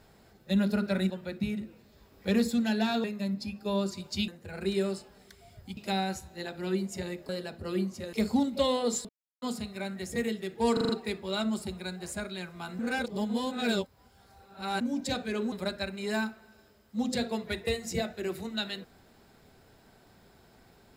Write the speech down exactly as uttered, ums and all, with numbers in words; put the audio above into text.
de nuestro territorio competir, pero es un halago. Vengan chicos y chicas de Entre Ríos y chicas de la provincia de, de la provincia de, que juntos podamos engrandecer el deporte, podamos engrandecer la hermandad, a mucha pero mucha fraternidad, mucha competencia, pero fundamental